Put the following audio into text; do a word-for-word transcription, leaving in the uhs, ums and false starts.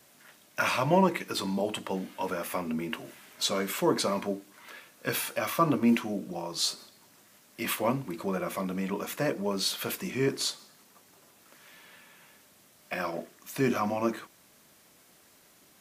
A harmonic is a multiple of our fundamental. So for example, if our fundamental was F one, we call that our fundamental, if that was fifty hertz, our third harmonic